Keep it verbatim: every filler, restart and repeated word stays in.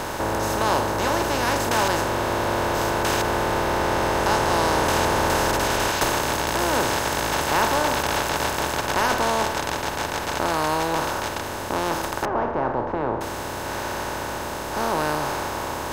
Smoke. The only thing I smell is... Uh-oh. Hmm. Apple? Apple. Oh. Uh, I liked apple, too. Oh, well.